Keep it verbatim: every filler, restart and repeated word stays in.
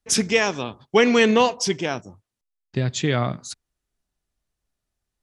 together when we're not together. De aceea